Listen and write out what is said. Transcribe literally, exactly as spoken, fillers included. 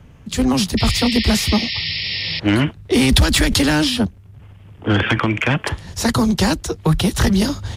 Actuellement, j'étais parti en déplacement. Mmh. Et toi, tu as quel âge ? euh, cinquante-quatre. cinquante-quatre, ok, très bien.